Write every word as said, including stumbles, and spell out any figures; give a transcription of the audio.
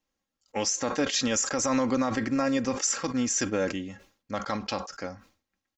Ostatecznie skazano go na wygnanie do wschodniej Syberii, na Kamczatkę.